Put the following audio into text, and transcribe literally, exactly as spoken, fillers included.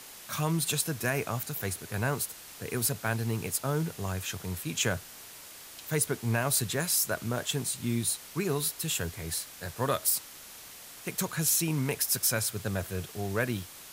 comes just a day after Facebook announced that it was abandoning its own live shopping feature. Facebook now suggests that merchants use Reels to showcase their products. TikTok has seen mixed success with the method already.